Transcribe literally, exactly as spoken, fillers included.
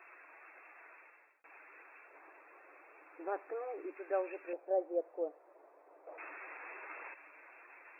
воткнул и туда уже плюс розетку.